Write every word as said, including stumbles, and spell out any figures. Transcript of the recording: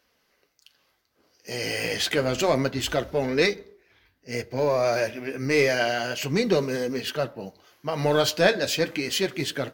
E scriveva ma di scarpone lì e poi mi assumindo mi scarpone ma Morastella cerchi cerchi scarpone